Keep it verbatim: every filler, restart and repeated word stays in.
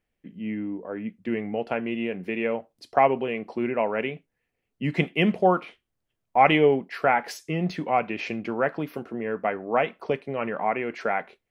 you are doing multimedia and video, it's probably included already. You can import audio tracks into Audition directly from Premiere by right-clicking on your audio track